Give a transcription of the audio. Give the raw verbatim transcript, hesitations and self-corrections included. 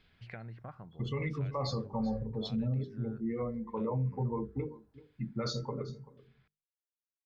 Sus únicos pasos como profesionales los dio en Colón Fútbol Club y Plaza Colonia.